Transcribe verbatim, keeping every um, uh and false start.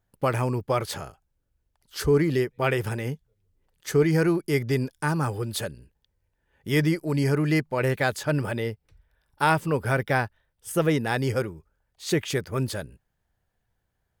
पढाउनु पर्छ। छोरीले पढे भने छोरीहरू एक दिन आमा हुन्छन्। यदि उनीहरूले पढेका छन् भने आफ्नो घरका सबै नानीहरू शिक्षित हुन्छन्।